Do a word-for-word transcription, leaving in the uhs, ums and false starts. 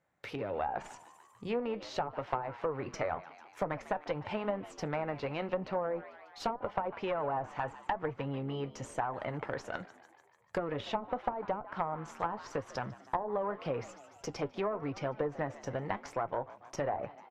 P O S. You need Shopify for retail. From accepting payments to managing inventory, Shopify P O S has everything you need to sell in person. Go to shopify.com slash system, all lowercase, to take your retail business to the next level today.